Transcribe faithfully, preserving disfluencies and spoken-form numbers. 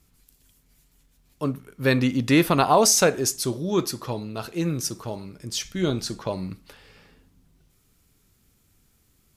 Und wenn die Idee von einer Auszeit ist, zur Ruhe zu kommen, nach innen zu kommen, ins Spüren zu kommen,